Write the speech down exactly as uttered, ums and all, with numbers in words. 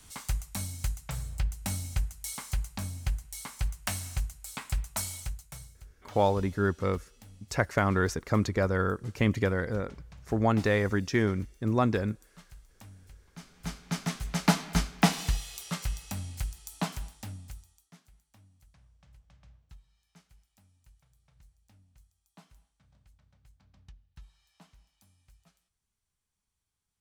Quality group of tech founders that come together, came together uh, for one day every June in London.